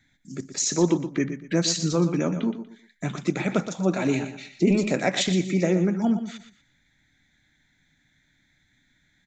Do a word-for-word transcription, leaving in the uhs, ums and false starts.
بس برضه بنفس نظام البلياردو انا كنت بحب اتفرج عليها، لان كان اكشلي في لعيبه منهم